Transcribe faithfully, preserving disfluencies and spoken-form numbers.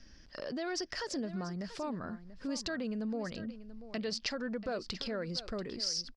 Uh, there is a cousin of mine, a farmer, who is starting in the morning, and has chartered a boat to carry his produce.